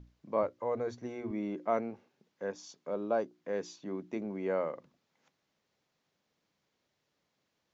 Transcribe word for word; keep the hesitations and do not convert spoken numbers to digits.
But honestly, we aren't as alike as you think we are.